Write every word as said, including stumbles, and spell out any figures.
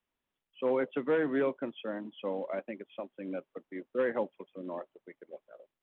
So it's a very real concern. So I think it's something that would be very helpful to the North if we could look at it.